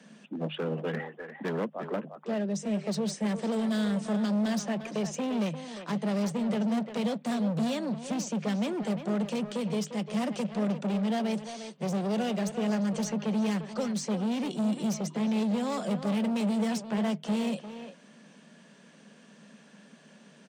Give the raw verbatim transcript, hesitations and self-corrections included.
museos de, de Europa, claro. Claro que sí, Jesús, hacerlo de una forma más accesible a través de Internet, pero también físicamente, porque hay que destacar que por primera vez desde el Gobierno de Castilla-La Mancha se quería conseguir y, y se está en ello, eh, poner medidas para que